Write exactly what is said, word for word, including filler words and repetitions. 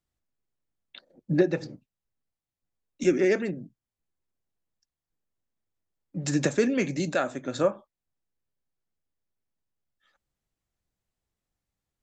ده ده يا ابني، ده, ده فيلم جديد على فكره، صح؟